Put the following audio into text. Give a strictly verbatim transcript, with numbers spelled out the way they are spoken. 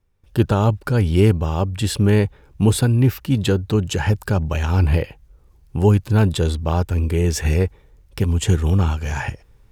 کتاب کا یہ باب جس میں مصنف کی جد و جہد کا بیان ہے وہ اتنا جذبات انگیز ہے کہ مجھے رونا آ گیا ہے۔